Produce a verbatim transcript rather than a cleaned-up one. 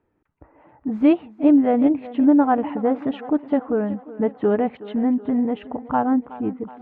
Zik, imdanen keččmen ɣer leḥbas acku ttakren, ma d tura keččmen-ten acku qqaren-d tidet.